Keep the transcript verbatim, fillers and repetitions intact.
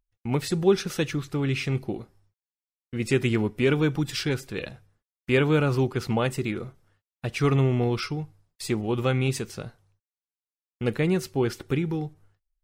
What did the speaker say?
Мы все больше сочувствовали щенку. Ведь это его первое путешествие, первая разлука с матерью, а черному малышу всего два месяца. Наконец поезд прибыл,